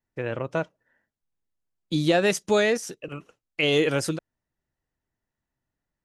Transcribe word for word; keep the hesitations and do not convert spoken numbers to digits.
que derrotar. Y ya después eh, resulta